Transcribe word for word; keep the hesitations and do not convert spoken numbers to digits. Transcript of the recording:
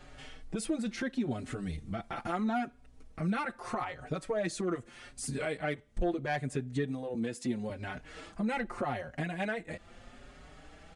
This one's a tricky one for me. I'm not I'm not a crier. That's why I sort of I, I pulled it back and said getting a little misty and whatnot. I'm not a crier, and and I